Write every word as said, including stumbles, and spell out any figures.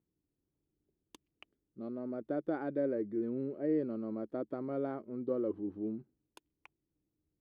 Nɔnɔmetata aɖe le gli ŋu eye nɔnɔmetata me la, ŋdɔ le ŋuŋum.